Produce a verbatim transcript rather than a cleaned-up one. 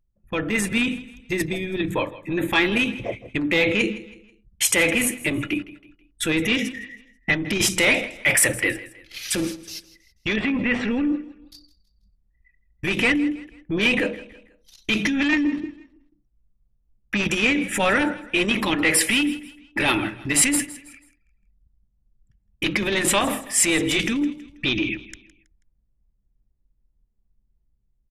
For this B, this B will fall. And then finally, empty stack is empty. So it is empty stack accepted. So using this rule, we can make equivalent P D A for any context-free grammar. This is equivalence of C F G to P D A.